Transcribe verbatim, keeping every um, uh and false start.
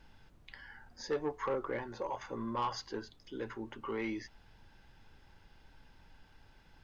Several programs offer master's level degrees.